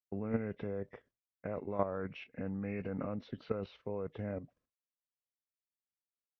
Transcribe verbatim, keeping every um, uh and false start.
a lunatic at large and made an unsuccessful attempt.